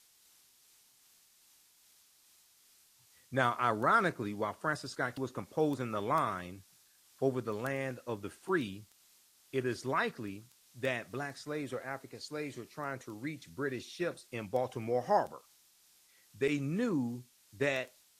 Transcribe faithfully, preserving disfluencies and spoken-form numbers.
Now, ironically, while Francis Scott Key was composing the line over the land of the free, it is likely that black slaves or African slaves were trying to reach British ships in Baltimore Harbor. They knew that